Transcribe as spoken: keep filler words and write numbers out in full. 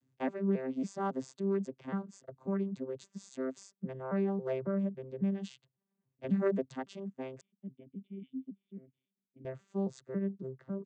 Everywhere he saw the steward's accounts, according to which the serfs' manorial labor had been diminished, and heard the touching thanks and deputations of serfs in their full-skirted blue coats.